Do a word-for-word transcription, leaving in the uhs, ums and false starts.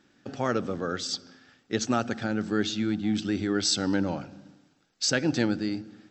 a part of a verse, it's not the kind of verse you would usually hear a sermon on. Second Timothy